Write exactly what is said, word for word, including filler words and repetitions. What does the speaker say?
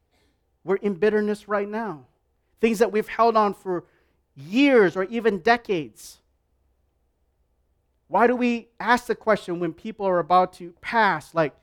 We're in bitterness right now. Things that we've held on for years or even decades. Why do we ask the question when people are about to pass, like,